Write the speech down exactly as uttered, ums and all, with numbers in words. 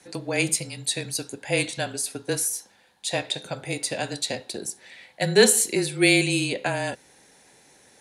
the weighting in terms of the page numbers for this chapter compared to other chapters. And this is really uh,